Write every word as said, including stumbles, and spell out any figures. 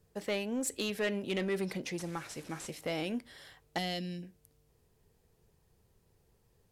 for things. Even, you know, moving country is a massive, massive thing. Um,